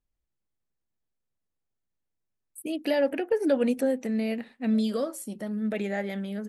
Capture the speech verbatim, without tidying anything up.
Sí, claro, creo que es lo bonito de tener amigos y también variedad de amigos.